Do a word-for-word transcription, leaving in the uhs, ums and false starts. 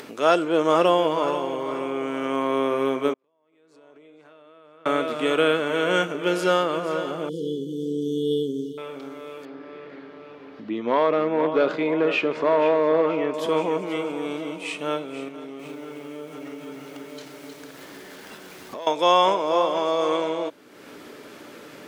قلب مرا به زریحت گره بزن، بیمارم و دخیل شفای تو میشم. آقا